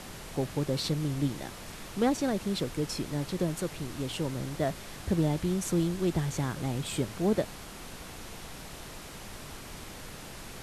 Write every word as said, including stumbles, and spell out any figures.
活泼的生命力呢？我们要先来听一首歌曲，那这段作品也是我们的特别来宾苏英为大家来选播的。